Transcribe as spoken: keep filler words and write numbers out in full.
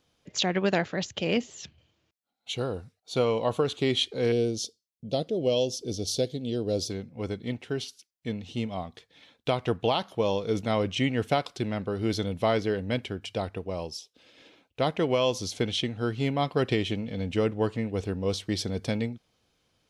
get started with our first case? Sure. So our first case is Doctor Wells is a second-year resident with an interest in Heme-Onc. Doctor Blackwell is now a junior faculty member who is an advisor and mentor to Doctor Wells. Doctor Wells is finishing her Heme-Onc rotation and enjoyed working with her most recent attending.